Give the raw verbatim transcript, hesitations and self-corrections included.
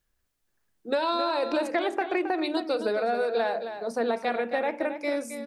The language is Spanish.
No, Tlaxcala está a treinta minutos, de verdad. La, o sea, la carretera creo que es